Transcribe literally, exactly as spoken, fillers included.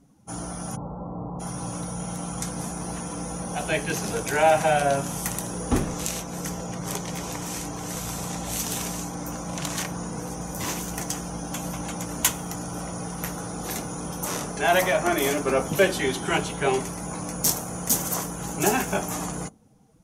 I think this is a dry hive. Now they got honey in it, but I bet you it's crunchy comb. No.